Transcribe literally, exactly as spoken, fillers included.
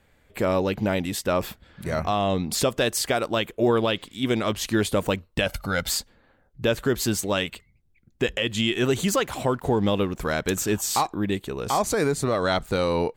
Uh, like nineties stuff, yeah. Um, stuff that's got it like, or like even obscure stuff like Death Grips. Death Grips is like the edgy. It, like, he's like hardcore melded with rap. It's it's I'll, ridiculous. I'll say this about rap though: